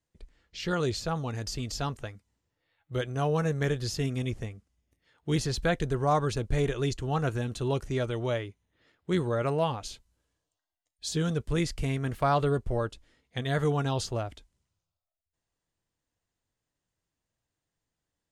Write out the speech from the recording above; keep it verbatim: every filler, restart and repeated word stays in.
Surely someone had seen something. But no one admitted to seeing anything. We suspected the robbers had paid at least one of them to look the other way. We were at a loss. Soon the police came and filed a report, and everyone else left.